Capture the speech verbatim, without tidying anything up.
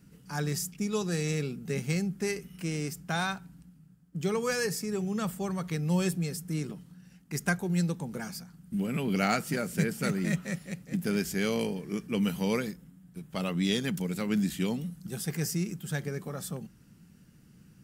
al estilo de él, de gente que está, yo lo voy a decir en una forma que no es mi estilo, que está comiendo con grasa. Bueno, gracias César y, y te deseo lo mejor para bienes por esa bendición. Yo sé que sí, y tú sabes que de corazón.